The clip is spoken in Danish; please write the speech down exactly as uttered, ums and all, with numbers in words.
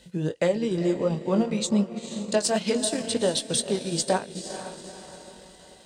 Byde alle elever en undervisning, der tager hensyn til deres forskellige start.